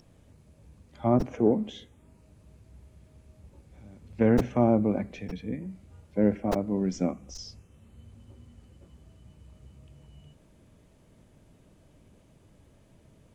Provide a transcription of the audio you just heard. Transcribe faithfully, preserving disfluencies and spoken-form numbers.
hard thought, uh, verifiable activity, verifiable results.